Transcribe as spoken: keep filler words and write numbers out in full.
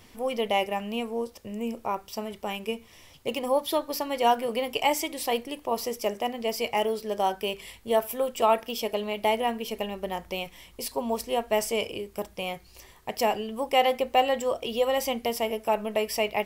वो इधर डायग्राम नहीं है, वो नहीं आप समझ पाएंगे, लेकिन होप्स आपको समझ आ गई होगी ना कि ऐसे जो साइक्लिक प्रोसेस चलता है ना, जैसे एरोज लगा के या फ्लो चार्ट की शक्ल में, डायग्राम की शक्ल में बनाते हैं, इसको मोस्टली आप ऐसे करते हैं। अच्छा, वो कह रहा है कि पहला जो ये वाला सेंटेंस है कि कार्बन डाइऑक्साइड